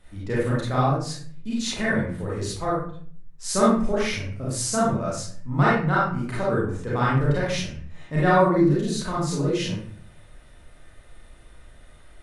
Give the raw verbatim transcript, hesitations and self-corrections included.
different gods, each caring for his part. Some portion of some of us might not be covered with divine protection, and our religious consolation